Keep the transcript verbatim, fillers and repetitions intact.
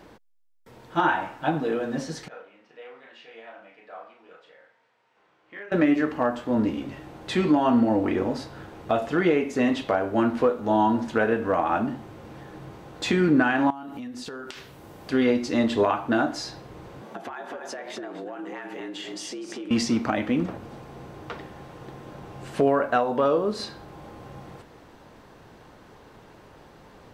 Hi, I'm Lou and this is Cody, and today we're going to show you how to make a doggy wheelchair. Here are the major parts we'll need. Two lawnmower wheels, a three eighths inch by one foot long threaded rod, two nylon insert three eighths inch lock nuts, a five foot section of one half inch C P V C piping, four elbows,